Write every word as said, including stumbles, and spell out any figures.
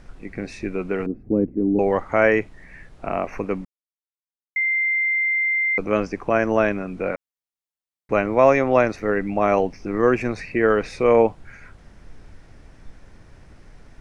You can see that there's a slightly lower high uh, for the advanced decline line, and the decline volume lines, very mild divergence here. So